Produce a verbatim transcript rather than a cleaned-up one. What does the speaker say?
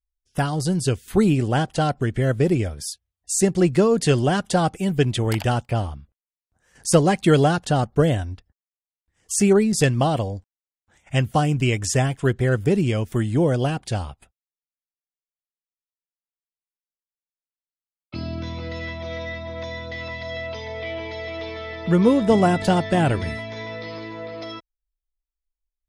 thousands of free laptop repair videos. Simply go to laptop inventory dot com. Select your laptop brand, series, and model, and find the exact repair video for your laptop. Remove the laptop battery.